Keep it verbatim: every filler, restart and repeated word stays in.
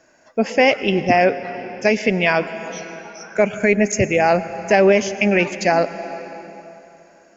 Bwffe iddew, daethiniog, gorchwyn naturiol, dywyll enghreifftiol.